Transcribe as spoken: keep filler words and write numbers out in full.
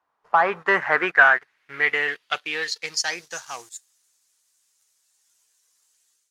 Despite the heavy guard, Midir appears inside the house.